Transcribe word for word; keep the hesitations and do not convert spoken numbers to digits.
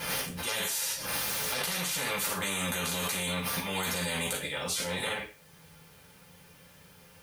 gets attention for being good looking more than anybody else, right?